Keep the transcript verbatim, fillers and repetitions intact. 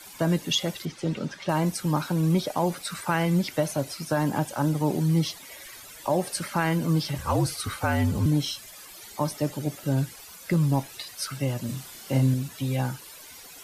damit beschäftigt sind, uns klein zu machen, nicht aufzufallen, nicht besser zu sein als andere, um nicht aufzufallen, um nicht rauszufallen, um nicht aus der Gruppe gemobbt zu werden, wenn wir